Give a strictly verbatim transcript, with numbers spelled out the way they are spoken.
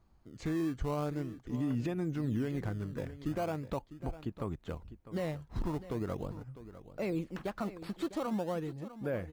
제일 좋아하는 이게 이제는 좀 유행이 갔는데 기다란 떡볶이 떡 있죠. 네. 후루룩 떡이라고 하는. 네, 약간 국수처럼 먹어야 되는. 네.